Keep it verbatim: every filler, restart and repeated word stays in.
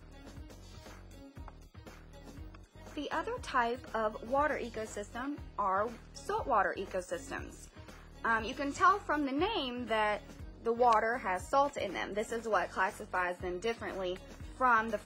The other type of water ecosystem are saltwater ecosystems. Um, you can tell from the name that the water has salt in them. This is what classifies them differently from the